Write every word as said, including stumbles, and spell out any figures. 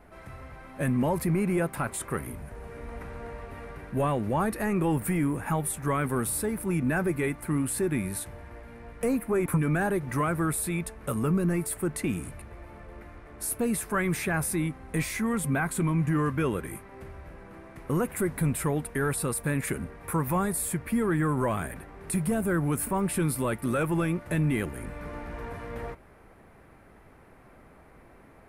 and multimedia touchscreen. While wide-angle view helps drivers safely navigate through cities, eight-way pneumatic driver's seat eliminates fatigue. Space frame chassis assures maximum durability. Electric-controlled air suspension provides superior ride, together with functions like leveling and kneeling.